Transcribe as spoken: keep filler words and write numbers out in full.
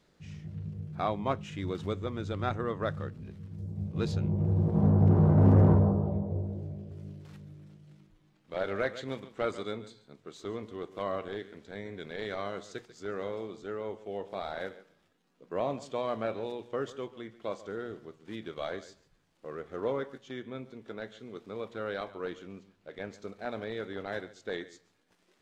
How much he was with them is a matter of record. Listen. By direction of the President and pursuant to authority contained in A R six zero zero four five, the Bronze Star Medal, first Oakleaf Cluster with V device, for a heroic achievement in connection with military operations against an enemy of the United States,